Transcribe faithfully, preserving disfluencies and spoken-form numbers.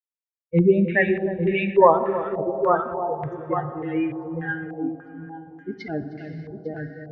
ebyenkaliriza ebyenkwa okukwata omusiganzira y'ekinnansi ekyali